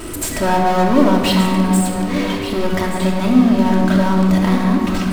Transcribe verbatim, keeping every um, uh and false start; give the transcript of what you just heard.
twelve options. You can rename your cloned app